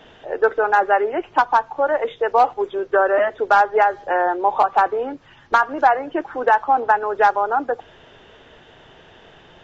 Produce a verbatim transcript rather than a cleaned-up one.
دکتر نظری، یک تفکر اشتباه وجود داره تو بعضی از مخاطبین مبنی بر اینکه کودکان و نوجوانان به